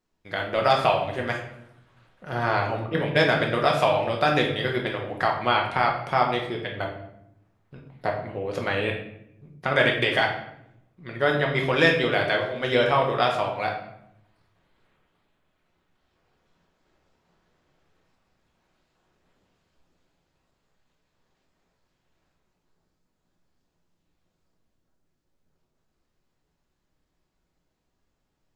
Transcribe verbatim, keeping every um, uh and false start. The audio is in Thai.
กับโดตาสองใช่ไหมอ่าผมที่ผมเล่นอ่ะเป็นโดตาสองโดตาหนึ่งนี่ก็คือเป็นโอ้โหเก่ามากภาพภาพนี่คือเป็นแบบแบบโอ้โหสมัยตั้งแต่เด็กๆอ่ะมันก็ยังมีคนเล่นอยู่แหละแต่คงไม่เยอะเท่าโดตาสองละ